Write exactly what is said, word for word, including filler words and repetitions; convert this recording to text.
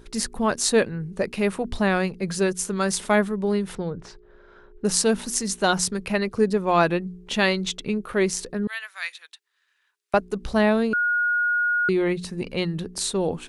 It is quite certain that careful ploughing exerts the most favourable influence. The surface is thus mechanically divided, changed, increased and renovated, but the ploughing is to the end sought.